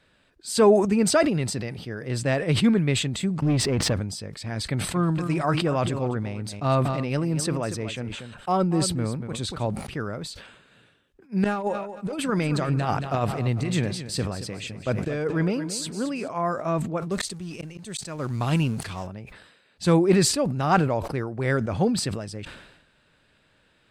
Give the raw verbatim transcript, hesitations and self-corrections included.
So the inciting incident here is that a human mission to Gliese eight seventy-six has confirmed, confirmed the archaeological the remains, remains of, of an alien, alien civilization, civilization on this on moon, moon, which is called Pyros. Now, now those remains are not of an indigenous, indigenous civilization, civilization, but the remains really are of what looks to be an interstellar mining colony. So it is still not at all clear where the home civilization